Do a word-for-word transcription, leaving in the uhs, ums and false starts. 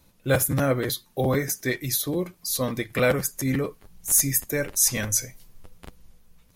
Las naves oeste y sur son de claro estilo cisterciense.